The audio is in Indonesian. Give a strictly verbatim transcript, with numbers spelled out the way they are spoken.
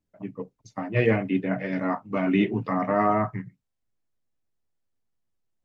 gitu. Misalnya yang di daerah Bali Utara,